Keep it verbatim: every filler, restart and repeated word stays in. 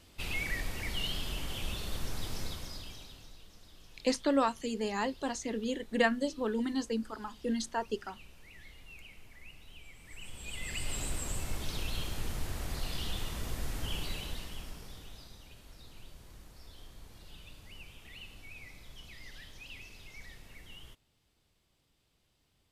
Esto lo hace ideal para servir grandes volúmenes de información estática.